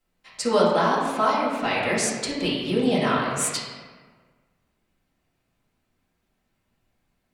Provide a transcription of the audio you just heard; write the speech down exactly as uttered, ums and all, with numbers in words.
To allow firefighters to be unionized.